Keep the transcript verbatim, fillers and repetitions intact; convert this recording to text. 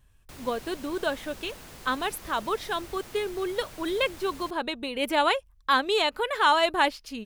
গত দু দশকে আমার স্থাবর সম্পত্তির মূল্য উল্লেখযোগ্যভাবে বেড়ে যাওয়ায় আমি এখন হাওয়ায় ভাসছি।